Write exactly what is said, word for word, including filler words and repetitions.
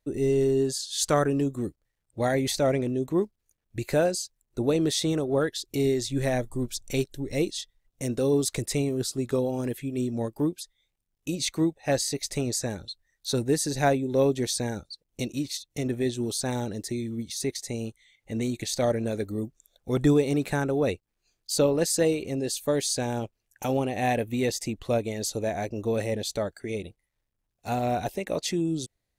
is start a new group. Why are you starting a new group? Because the way Maschine works is you have groups A through H, and those continuously go on if you need more groups. Each group has sixteen sounds. So this is how you load your sounds in each individual sound until you reach sixteen, and then you can start another group or do it any kind of way. So let's say in this first sound, I want to add a V S T plugin so that I can go ahead and start creating. Uh, I think I'll choose